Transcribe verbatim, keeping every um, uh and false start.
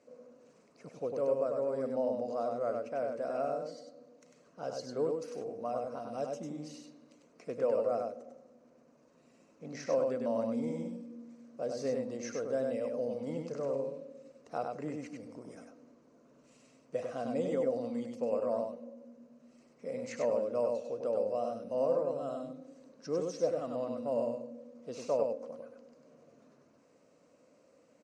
که خدا برای ما مقرر کرده است از لطف و مرحمتی است که دارد. این شادمانی و زنده شدن امید را تبریک میگویم به همه امیدواران که انشاءالله خداوند ما را هم جزو همانها حساب کند.